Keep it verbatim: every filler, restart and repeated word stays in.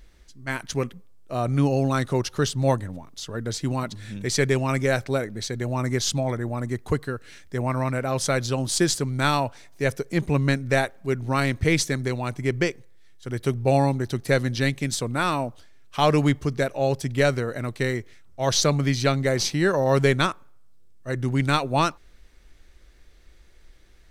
match what uh, new O-line coach Chris Morgan wants, right? Does he want? Mm-hmm. They said they want to get athletic. They said they want to get smaller. They want to get quicker. They want to run that outside zone system. Now they have to implement that with Ryan Pace. Them they want to get big, so they took Borum. They took Tevin Jenkins. So now, how do we put that all together? And okay, are some of these young guys here, or are they not? Right? Do we not want